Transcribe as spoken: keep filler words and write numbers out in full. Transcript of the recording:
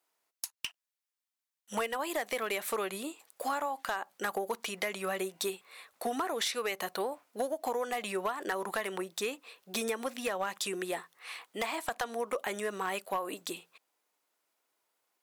Mwena wa irathĩro rĩa bũrũri kwaroka na gũgũtinda riũa rĩingĩ. Kuma rũciũ wetatũ gũgũkorwo na riũa na ũrugarĩ mũingĩ nginya mũthia wa kiumia. Na he bata mũndũ anyue maĩ kwa ũingĩ.